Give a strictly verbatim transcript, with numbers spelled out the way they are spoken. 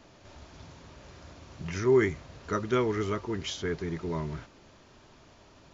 джой когда уже закончится эта реклама